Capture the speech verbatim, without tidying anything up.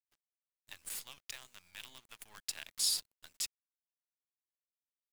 and float down the middle of the vortex until